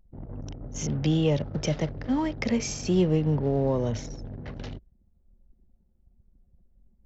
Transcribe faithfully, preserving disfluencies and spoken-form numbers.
Сбер, у тебя такой красивый голос.